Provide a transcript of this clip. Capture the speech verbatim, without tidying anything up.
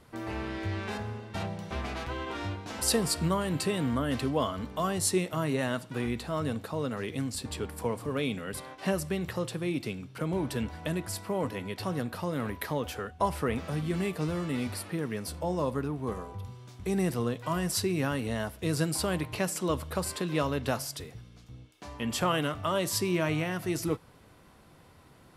Since nineteen ninety-one, I C I F, the Italian Culinary Institute for Foreigners, has been cultivating, promoting and exporting Italian culinary culture, offering a unique learning experience all over the world. In Italy, I C I F is inside the castle of Castiglione d'Asti. In China, I C I F is located